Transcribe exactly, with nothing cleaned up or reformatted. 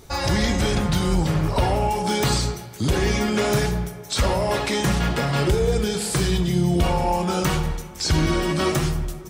We've been doing all this late night talking about anything you wanna till the